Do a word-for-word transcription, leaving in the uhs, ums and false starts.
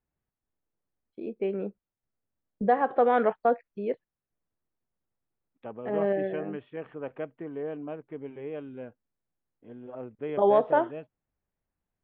في ايه تاني؟ دهب طبعا رحتها كتير. طب رحت شرم آه. الشيخ، ركبت اللي هي المركب اللي هي ال- الأرضية بتاعتها غواصة. ازاز؟